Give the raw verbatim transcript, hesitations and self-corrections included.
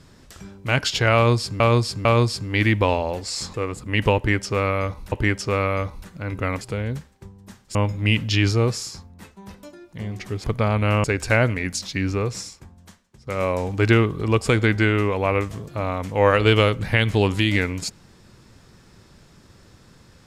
Max Chow's Mao's, Mao's Meaty Balls. So that's a meatball pizza, pizza, and ground steak. So meat Jesus. Interesting. Padano. Seitan meets Jesus. So they do, it looks like they do a lot of, um, or they have a handful of vegans.